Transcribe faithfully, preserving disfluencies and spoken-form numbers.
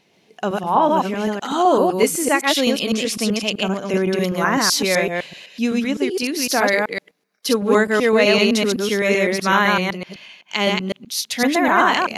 evolve. You're like, oh, this is actually an interesting take on what they were doing last year. You really do start to work your way into a curator's mind and turn their eye.